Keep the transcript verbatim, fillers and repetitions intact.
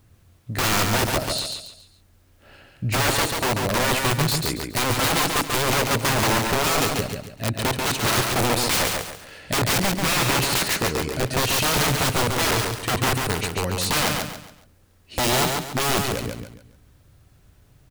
God with us. Joseph pulled arrows from his sleeve, and promised the angel of the Lord promoted him, and took his wife for himself, and didn't marry her sexually until she had given birth to her firstborn son. He married him.